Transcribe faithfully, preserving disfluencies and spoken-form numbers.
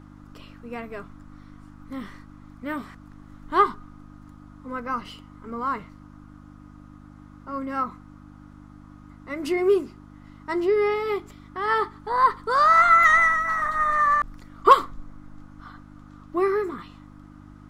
Okay, we gotta go. No. No. Ah! Oh my gosh, I'm alive. Oh no. I'm dreaming. I'm dreaming. Ah! Ah! Ah! Oh! Where am I?